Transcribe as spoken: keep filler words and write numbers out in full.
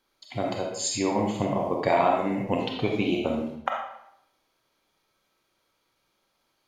Implantation von Organen und Geweben.